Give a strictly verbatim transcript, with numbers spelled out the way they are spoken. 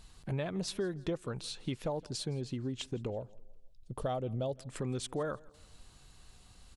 An atmospheric difference he felt as soon as he reached the door. The crowd had melted from the square.